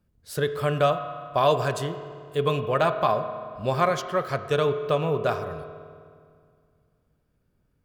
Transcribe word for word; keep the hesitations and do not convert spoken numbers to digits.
ଶ୍ରୀଖଣ୍ଡ, ପାଓ ଭାଜି ଏବଂ ବଡ଼ା ପାଓ ମହାରାଷ୍ଟ୍ର ଖାଦ୍ୟର ଉତ୍ତମ ଉଦାହରଣ।